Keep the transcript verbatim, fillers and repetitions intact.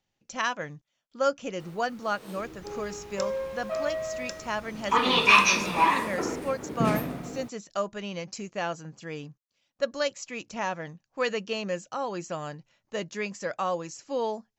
Tavern. Located one block north of Coorsville, the Blake Street Tavern has been Denver's premier sports bar since its opening in two thousand three. The Blake Street Tavern, where the game is always on, the drinks are always full,